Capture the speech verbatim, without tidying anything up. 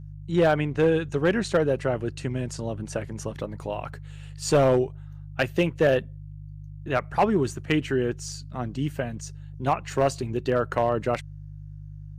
Yeah, I mean, the, the Raiders started that drive with two minutes and eleven seconds left on the clock. So I think that that probably was the Patriots on defense not trusting that Derek Carr, Josh